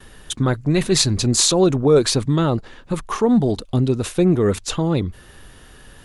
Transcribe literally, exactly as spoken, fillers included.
Magnificent and solid works of man have crumbled under the finger of time.